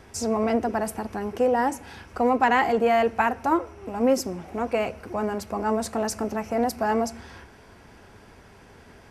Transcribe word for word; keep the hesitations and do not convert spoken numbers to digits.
Es un momento para estar tranquilas, como para el día del parto, lo mismo, ¿no? Que cuando nos pongamos con las contracciones podamos